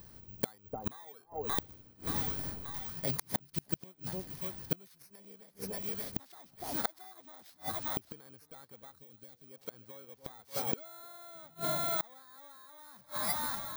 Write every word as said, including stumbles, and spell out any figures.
Dein Maul. Maul. Maul. Ey, gefunden, gefunden, gefunden. Wir müssen schnell hier weg, schnell hier weg. Pass auf, ein Säurefass. Ich bin eine starke Wache und werfe jetzt ein Säurefass.